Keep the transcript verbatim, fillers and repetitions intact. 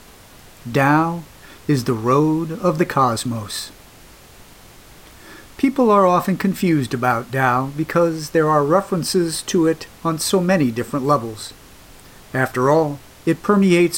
Tao is the road of the cosmos. People are often confused about Tao because there are references to it on so many different levels. After all, it permeates